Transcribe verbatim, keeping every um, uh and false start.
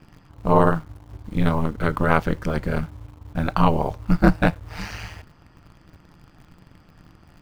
or, you know, a, a graphic like a an owl.